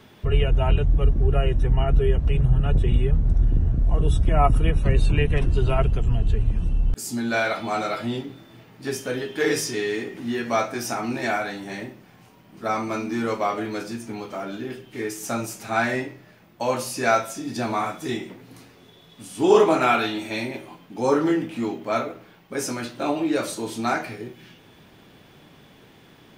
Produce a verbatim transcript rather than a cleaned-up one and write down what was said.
बड़ी अदालत पर पूरा एतमाद और यकीन होना चाहिए और उसके आखिरी फैसले का इंतज़ार करना चाहिए। बिस्मिल्लाहिर्रहमानिर्रहीम। जिस तरीके से ये बातें सामने आ रही हैं राम मंदिर और बाबरी मस्जिद के मुताल्लिक के संस्थाएं और सियासी जमातें जोर बना रही हैं गवर्नमेंट के ऊपर, मैं समझता हूँ ये अफसोसनाक है।